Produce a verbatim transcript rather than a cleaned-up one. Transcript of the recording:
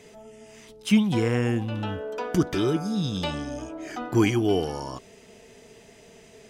君言不得意，归我